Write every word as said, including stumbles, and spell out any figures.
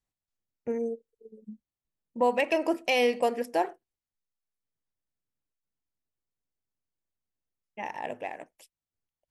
Mm, ¿Vos ves que el cons- el constructor? Claro, claro.